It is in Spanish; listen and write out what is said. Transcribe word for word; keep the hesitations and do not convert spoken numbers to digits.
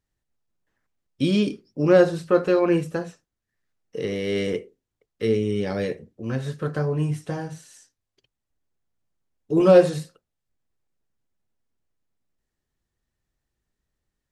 Y uno de sus protagonistas, eh, eh, a ver, uno de sus protagonistas, uno de sus,